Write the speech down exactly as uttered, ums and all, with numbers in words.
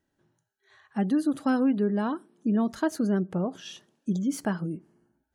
À deux ou trois rues de là, il entra sous un porche, il disparut.